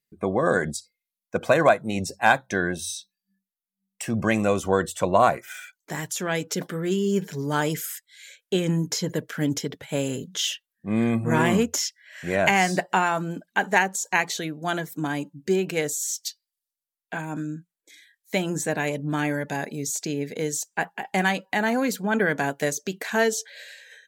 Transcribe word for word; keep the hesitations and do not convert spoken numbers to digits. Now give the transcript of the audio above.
the words. The playwright needs actors to bring those words to life. That's right, to breathe life into the printed page. Mm-hmm. Right? Yes. And um, that's actually one of my biggest um, things that I admire about you, Steve, is, uh, and I and I always wonder about this because